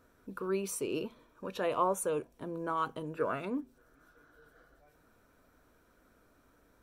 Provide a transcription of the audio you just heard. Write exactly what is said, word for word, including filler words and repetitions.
greasy, which I also am not enjoying.